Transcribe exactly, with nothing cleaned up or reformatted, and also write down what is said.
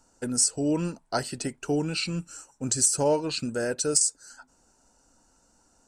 eines hohen architektonischen und historischen Wertes